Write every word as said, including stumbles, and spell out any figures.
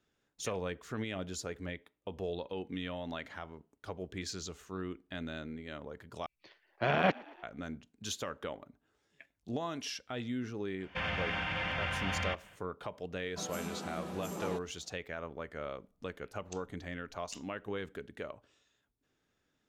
So like for me, I'll just like make a bowl of oatmeal and like have a couple pieces of fruit and then, you know, like a glass and then just start going. Lunch, I usually like prep some stuff for a couple days. So I just have leftovers, just take out of like a, like a Tupperware container, toss in the microwave, good to go.